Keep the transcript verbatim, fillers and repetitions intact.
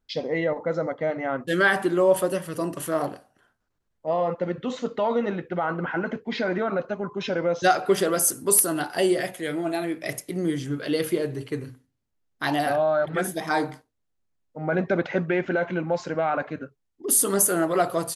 الشرقيه وكذا مكان يعني. سمعت اللي هو فاتح في طنطا فعلا. اه انت بتدوس في الطواجن اللي بتبقى عند محلات الكشري دي ولا بتاكل كشري لا بس؟ كشري بس. بص انا اي اكل عموما يعني بيبقى تقيل، مش بيبقى ليا فيه قد كده. انا اه امال. بس حاجه. امال انت بتحب ايه في الاكل المصري بقى على كده؟ بص مثلا انا بقول لك أهو،